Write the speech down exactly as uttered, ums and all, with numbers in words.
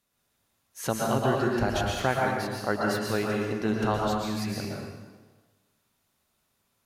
Some other detached fragments are displayed in the town's museum.